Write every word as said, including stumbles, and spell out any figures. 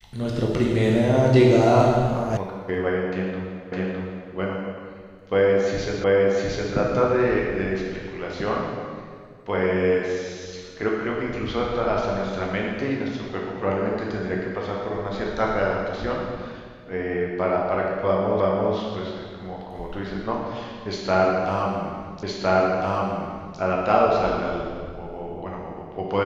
Nuestra primera llegada a... Ok, vaya, entiendo, entiendo. Bueno, pues si se, pues, si se trata de, de especulación, pues creo, creo que incluso hasta, hasta nuestra mente y nuestro cuerpo probablemente tendría que pasar por una cierta readaptación eh, para, para que podamos, podamos, pues como, como tú dices, ¿no? Estar, um, estar um, adaptados al, al o, o, bueno, o poder